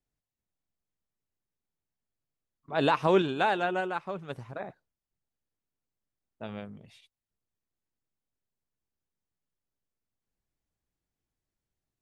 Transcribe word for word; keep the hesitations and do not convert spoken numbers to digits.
لا حاول، لا لا لا لا حاول ما تحرقش. تمام ماشي.